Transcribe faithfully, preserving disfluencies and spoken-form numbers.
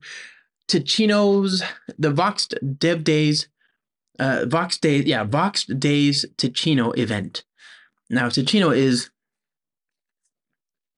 Ticino's, the Vox Dev Days, uh, Vox Days, yeah, Vox Days Ticino event. Now, Ticino is